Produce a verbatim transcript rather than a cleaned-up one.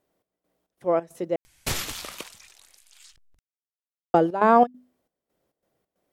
for us today. Allowing